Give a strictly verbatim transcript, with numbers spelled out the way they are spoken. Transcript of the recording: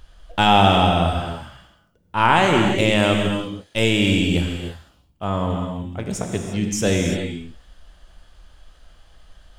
Uh, I am a, um, I guess I could, you'd say,